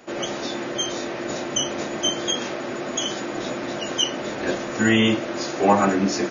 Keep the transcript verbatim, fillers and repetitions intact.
At three, it's four hundred sixty.